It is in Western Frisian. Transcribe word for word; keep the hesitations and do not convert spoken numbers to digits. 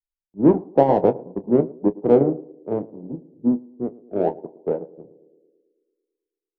Wielstadich begjint de trein in lytbytsje oan te sterkjen.